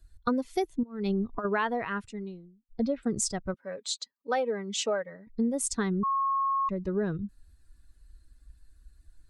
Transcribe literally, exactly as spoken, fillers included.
On the fifth morning, or rather afternoon, a different step approached, lighter and shorter, and this time entered the room.